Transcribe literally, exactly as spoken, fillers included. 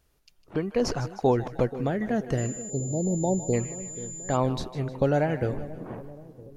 Winters are cold but milder than in many mountain towns in Colorado.